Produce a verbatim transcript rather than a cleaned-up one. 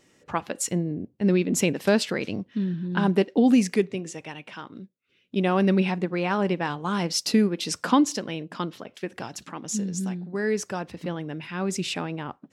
prophets in, and then we even see in the first reading, mm-hmm. um, that all these good things are going to come, you know, and then we have the reality of our lives too, which is constantly in conflict with God's promises. Mm-hmm. Like, where is God fulfilling them? How is he showing up?